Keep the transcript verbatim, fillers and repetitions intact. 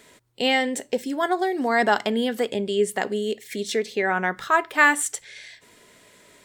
And if you want to learn more about any of the indies that we featured here on our podcast,